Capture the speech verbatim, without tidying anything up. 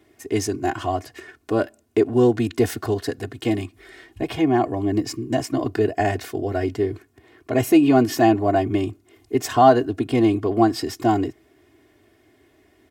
isn't that hard, but it will be difficult at the beginning. That came out wrong, and it's that's not a good ad for what I do. But I think you understand what I mean. It's hard at the beginning, but once it's done, it